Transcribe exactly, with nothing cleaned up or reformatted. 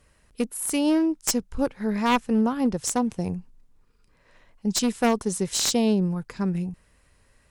It seemed to put her half in mind of something, and she felt as if shame were coming.